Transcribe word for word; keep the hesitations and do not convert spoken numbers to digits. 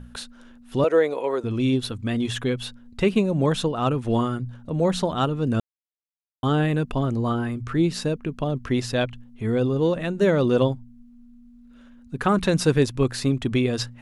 fluttering over the leaves of manuscripts, taking a morsel out of one, a morsel out of another, line upon line, precept upon precept, here a little and there a little. The contents of his book seemed to be as